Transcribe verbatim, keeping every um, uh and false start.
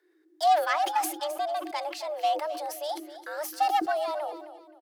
ఈ wireless internet connection వేగం చూసి ఆశ్చర్యపోయాను.